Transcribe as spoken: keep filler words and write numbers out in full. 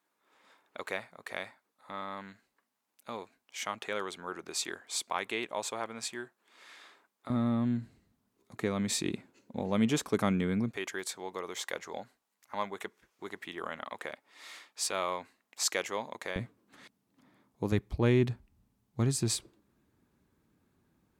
Okay, okay. Um, oh, Sean Taylor was murdered this year. Spygate also happened this year. Um, okay, let me see. Well, let me just click on New England Patriots. We'll go to their schedule. I'm on Wiki- Wikipedia right now. Okay, so schedule. Okay. Well, they played. What is this?